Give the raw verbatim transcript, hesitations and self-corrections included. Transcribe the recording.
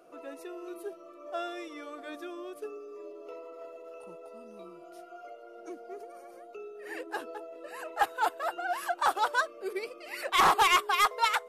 が上手、あんよが上手。ここのつ。あはははははは。